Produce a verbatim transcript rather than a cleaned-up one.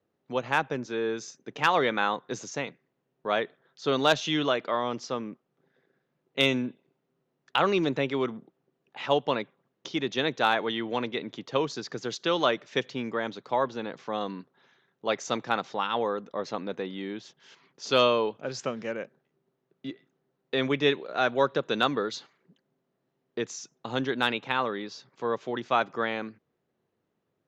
what happens is the calorie amount is the same, right? So unless you like are on some, and I don't even think it would help on a ketogenic diet where you want to get in ketosis, because there's still like fifteen grams of carbs in it from like some kind of flour or something that they use. So I just don't get it. And we did, I worked up the numbers. It's one hundred ninety calories for a forty-five gram